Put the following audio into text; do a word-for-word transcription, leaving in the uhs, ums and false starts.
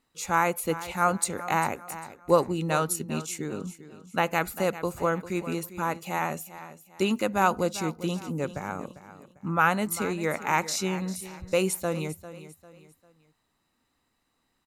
try to counteract what we know to be true. Like I've said before in previous podcasts, think about what you're thinking about. Monitor your actions based on your